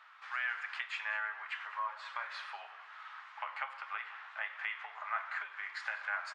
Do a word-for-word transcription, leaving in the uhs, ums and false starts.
rear of the kitchen area, which provides space for quite comfortably eight people, and that could be extended out